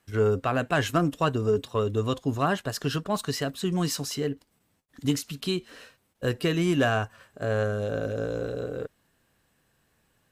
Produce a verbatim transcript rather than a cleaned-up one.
je, par la page vingt-trois de votre, de votre ouvrage, parce que je pense que c'est absolument essentiel d'expliquer euh, quelle est la... Euh,